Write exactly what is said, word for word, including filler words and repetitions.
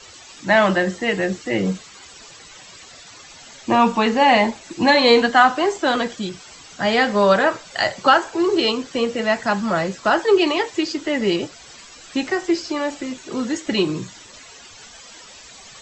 Não, deve ser, deve ser. Não, pois é. Não, e ainda tava pensando aqui. Aí agora, é, quase ninguém tem T V a cabo mais. Quase ninguém nem assiste T V. Fica assistindo esses, os streamings.